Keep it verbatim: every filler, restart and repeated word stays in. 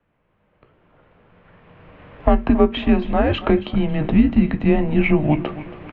А ты вообще знаешь, какие медведи и где они живут?